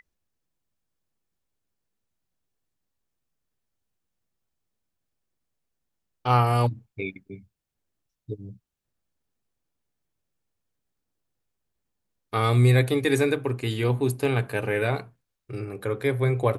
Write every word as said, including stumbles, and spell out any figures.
Ah, ok. Sí. Ah, mira qué interesante porque yo justo en la carrera, mm, creo que fue en cuarto